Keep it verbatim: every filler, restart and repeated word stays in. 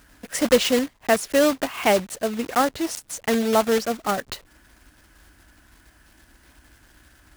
exhibition has filled the heads of the artists and lovers of art.